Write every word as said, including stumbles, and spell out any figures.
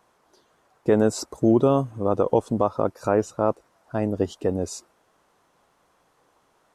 Gennes' Bruder war der Offenbacher Kreisrat Heinrich Gennes.